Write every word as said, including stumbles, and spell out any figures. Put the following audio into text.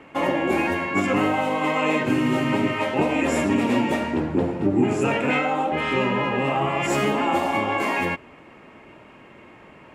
Už za krátko lásku